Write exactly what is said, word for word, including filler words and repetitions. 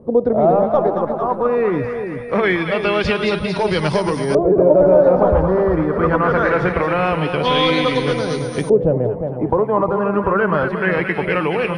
¿Cómo termina? Ah, copia, copia. No, pues. Oye, no te voy a decir a ti, a ti copia mejor porque te vas a ofender y después ya no vas a querer hacer programa y te vas a ir. Escúchame. Y por último no tener ningún problema, siempre hay que copiar a lo bueno.